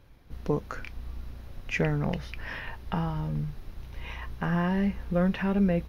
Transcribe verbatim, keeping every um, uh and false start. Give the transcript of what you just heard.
book journals. Um, I learned how to make